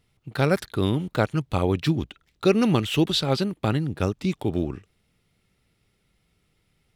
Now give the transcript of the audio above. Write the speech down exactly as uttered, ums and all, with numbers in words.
غلط کٲم کرنہٕ باوجود کٔر نہٕ منصوبہٕ سازن پنٕنۍ غلطی قبول۔